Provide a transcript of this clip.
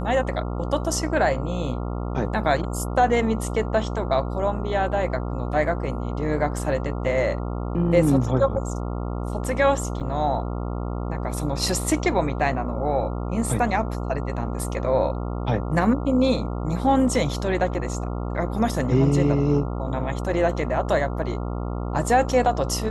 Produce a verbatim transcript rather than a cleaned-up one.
間ってか一昨年ぐらいに、はい。なんかインスタで見つけた人がコロンビア大学の大学院に留学されてて、で、うん、卒業、はいはい。卒業式の、なんかその出席簿みたいなのをインスはい。タにアップされてたんですけど、はい。名前に日本人一人だけでした。あこの人は日本人だなえー、の名前一人だけで、あとはやっぱりアジア系だと中